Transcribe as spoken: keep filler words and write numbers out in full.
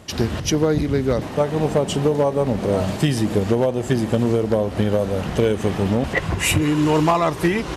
Ceva ilegal. Dacă nu face dovada, nu prea. Fizică, dovadă fizică, nu verbal prin radar. Trebuie făcut, nu? Și normal ar fi